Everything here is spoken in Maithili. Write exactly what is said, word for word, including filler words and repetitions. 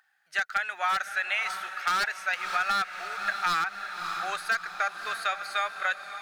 जखन वार्ष्णेय सुखाड़ सहिवला बूट आ पोषक तत्व सबसँ